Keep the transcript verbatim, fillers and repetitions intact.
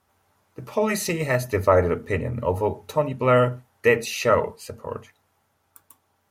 The policy has divided opinion over Tony Blair's "Dead Show" support.